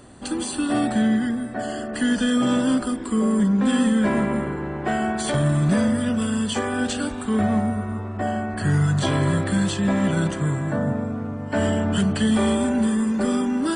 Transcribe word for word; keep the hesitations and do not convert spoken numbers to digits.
그대와 걷고 있네요. 손을 마주 잡고 그 언제까지라도 함께 있는